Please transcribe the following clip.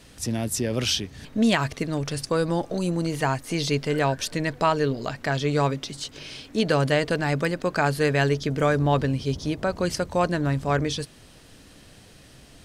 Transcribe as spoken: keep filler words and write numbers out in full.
Vakcinacija vrši. Mi aktivno učestvujemo u imunizaciji žitelja opštine Palilula, kaže Jovičić. I dodaje, to najbolje pokazuje veliki broj mobilnih ekipa koji svakodnevno informiše